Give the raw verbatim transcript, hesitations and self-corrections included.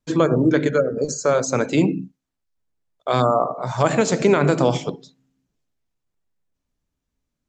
طفلة جميلة كده لسه سنتين. آه هو احنا شاكين إن عندها توحد.